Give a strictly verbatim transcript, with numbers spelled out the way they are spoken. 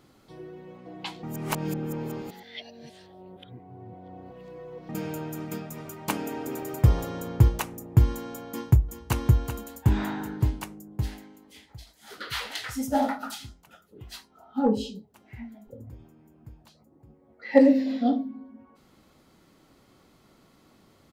Sister, how is she? Huh?